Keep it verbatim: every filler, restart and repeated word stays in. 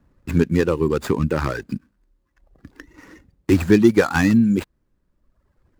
sich mit mir darüber zu unterhalten. Ich willige ein, mich